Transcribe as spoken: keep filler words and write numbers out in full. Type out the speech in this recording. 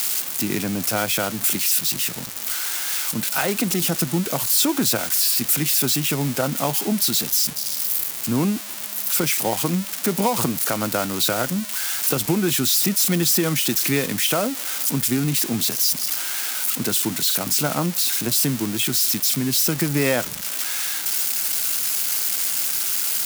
die Elementarschadenpflichtversicherung. Und eigentlich hat der Bund auch zugesagt, die Pflichtversicherung dann auch umzusetzen. Nun, versprochen, gebrochen, kann man da nur sagen. Das Bundesjustizministerium steht quer im Stall und will nicht umsetzen. Und das Bundeskanzleramt lässt den Bundesjustizminister gewähren.